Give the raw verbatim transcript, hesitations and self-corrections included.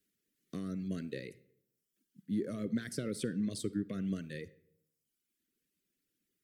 on Monday. You, uh, max out a certain muscle group on Monday.